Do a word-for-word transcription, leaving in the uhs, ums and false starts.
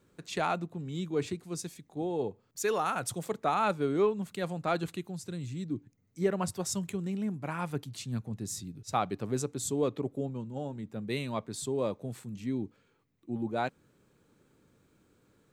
chateado comigo, achei que você ficou, sei lá, desconfortável, eu não fiquei à vontade, eu fiquei constrangido. E era uma situação que eu nem lembrava que tinha acontecido, sabe? Talvez a pessoa trocou o meu nome também, ou a pessoa confundiu o lugar.